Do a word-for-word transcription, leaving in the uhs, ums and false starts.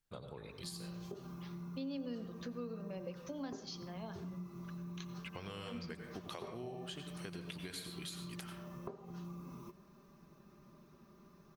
모르겠어요. 삐님은 노트북에 맥북만 쓰시나요? 아니면? 저는 맥북하고 싱크패드 두 개 쓰고 있습니다.